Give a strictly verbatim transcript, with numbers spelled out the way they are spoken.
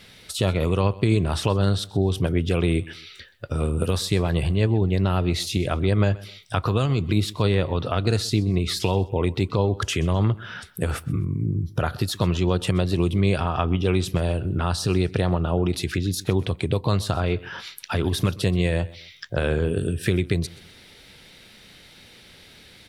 vzťah Európy. Na Slovensku sme videli rozsievanie hnevu, nenávisti a vieme, ako veľmi blízko je od agresívnych slov politikov k činom v praktickom živote medzi ľuďmi a, a videli sme násilie priamo na ulici, fyzické útoky, dokonca aj, aj usmrtenie e, Filipín.